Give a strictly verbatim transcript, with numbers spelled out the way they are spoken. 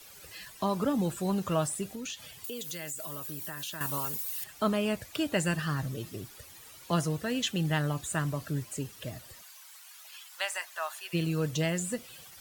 A Gramophon klasszikus és jazz alapításában, amelyet kétezer-háromig vitt. Azóta is minden lapszámba küld cikket. Vezette a Fidelio Jazz